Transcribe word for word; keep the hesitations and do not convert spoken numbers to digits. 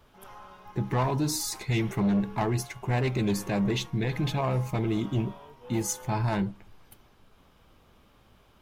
The brothers came from an aristocratic and established mercantile family in Isfahan.